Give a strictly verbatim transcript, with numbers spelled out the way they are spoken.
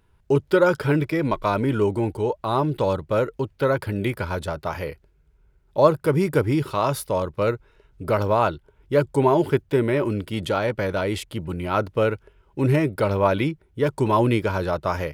اتراکھنڈ کے مقامی لوگوں کو عام طور پر اتراکھنڈی کہا جاتا ہے اور کبھی کبھی خاص طور پر گڑھوال یا کماؤں خطے میں ان کی جائے پیدائش کی بنیاد پر انہیں گڑھوالی یا کماؤنی کہا جاتا ہے۔